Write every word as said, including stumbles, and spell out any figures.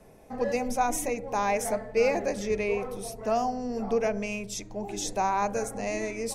Podemos aceitar essa perda de direitos tão duramente conquistadas, né? Isso